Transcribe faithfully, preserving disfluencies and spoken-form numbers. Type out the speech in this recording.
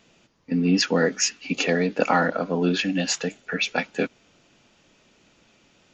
In these works, he carried the art of illusionistic perspective.